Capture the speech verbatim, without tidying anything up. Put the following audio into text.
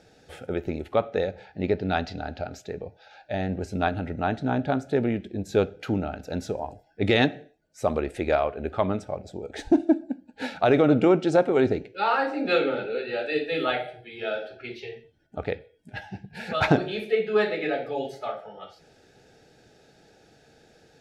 everything you've got there, and you get the ninety-nine times table. And with the nine hundred ninety-nine times table, you insert two nines, and so on. Again, somebody figure out in the comments how this works. Are they going to do it, Giuseppe? What do you think? Uh, I think they're going to do it, yeah. They, they like to be uh, to pitch in. Okay. But if they do it, they get a gold star from us.